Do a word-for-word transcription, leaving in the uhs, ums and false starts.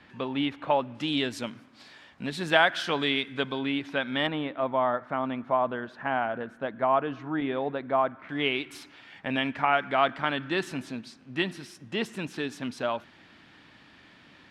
belief called deism. And this is actually the belief that many of our founding fathers had. It's that God is real, that God creates, and then God, God kind of distances, distances himself.